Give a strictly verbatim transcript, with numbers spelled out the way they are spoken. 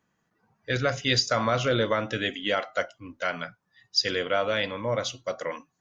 Es la fiesta más relevante de Villarta-Quintana, celebrada en honor a su patrón.